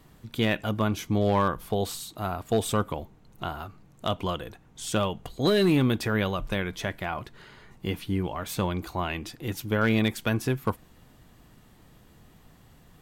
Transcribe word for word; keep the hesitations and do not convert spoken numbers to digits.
get a bunch more full uh, full circle uh, uploaded. So plenty of material up there to check out if you are so inclined. It's very inexpensive for